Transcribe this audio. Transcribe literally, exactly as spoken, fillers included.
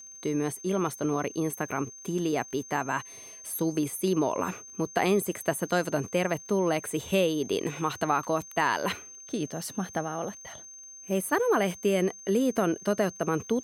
liittyy myös Ilmastonuori Instagram-tiliä pitävä Suvi Simola. Mutta ensiksi tässä toivotan tervetulleeksi Heidin. Mahtavaa, kun oot täällä. Kiitos, mahtavaa olla täällä. Hei, Sanomalehtien liiton toteuttaman